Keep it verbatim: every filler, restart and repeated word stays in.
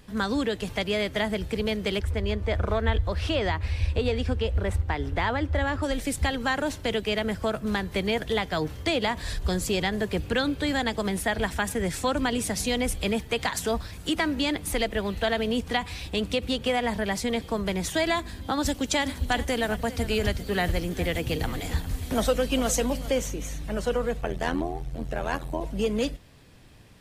Maduro, que estaría detrás del crimen del exteniente Ronald Ojeda. Ella dijo que respaldaba el trabajo del fiscal Barros, pero que era mejor mantener la cautela, considerando que pronto iban a comenzar la fase de formalizaciones en este caso. Y también se le preguntó a la ministra en qué pie quedan las relaciones con Venezuela. Vamos a escuchar parte de la respuesta que dio la titular del Interior aquí en La Moneda. Nosotros aquí no hacemos tesis, a nosotros respaldamos un trabajo bien hecho.